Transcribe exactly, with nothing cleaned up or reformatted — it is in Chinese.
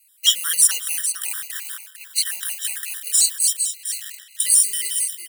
就是